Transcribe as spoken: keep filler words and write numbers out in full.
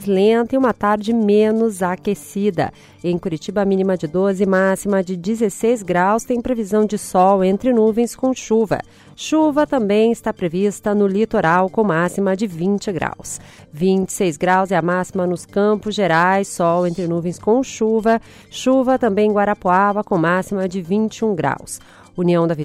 lenta e uma tarde menos aquecida. Em Curitiba, mínima de doze, máxima de dezesseis graus, tem previsão de sol entre nuvens com chuva. Chuva também está prevista no litoral, com máxima de vinte graus. vinte e seis graus é a máxima nos Campos Gerais, sol entre nuvens com chuva. Chuva também em Guarapuava, com máxima de vinte e um graus. União da